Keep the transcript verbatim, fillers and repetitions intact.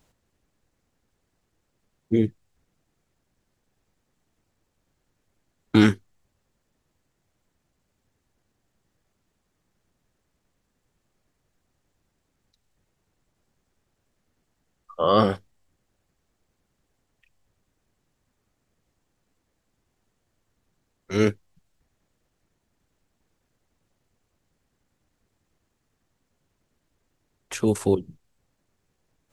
مم. مم. اه. مم. شوفوا.